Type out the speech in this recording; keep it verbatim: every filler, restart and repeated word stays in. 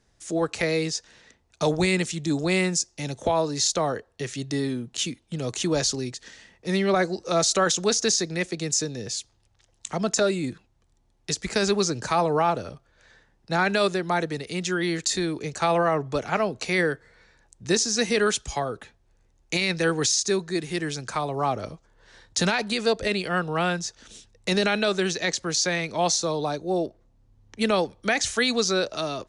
four Ks, a win if you do wins, and a quality start if you do Q, you know, Q S leagues. And then you're like, uh, Starks, what's the significance in this? I'm going to tell you, it's because it was in Colorado. Now, I know there might have been an injury or two in Colorado, but I don't care. This is a hitter's park, and there were still good hitters in Colorado. To not give up any earned runs, and then I know there's experts saying also, like, well, you know, Max Fried was a, a